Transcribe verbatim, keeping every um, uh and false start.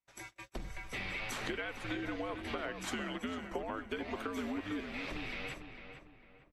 Good afternoon and welcome back to Lagoon Park. Dave McCurley with you.